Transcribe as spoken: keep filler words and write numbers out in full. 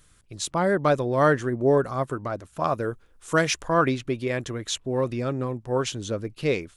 Inspired by the large reward offered by the father, fresh parties began to explore the unknown portions of the cave.